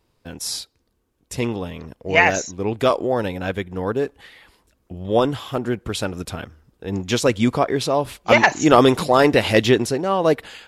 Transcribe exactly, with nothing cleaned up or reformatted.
tingling or yes. that little gut warning, and I've ignored it one hundred percent of the time. And just like you caught yourself, yes. I'm, you know, I'm inclined to hedge it and say, no, like